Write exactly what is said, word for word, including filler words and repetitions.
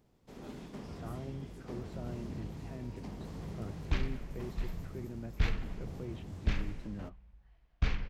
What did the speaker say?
Sine, cosine, and tangent are three basic trigonometric equations you need to know.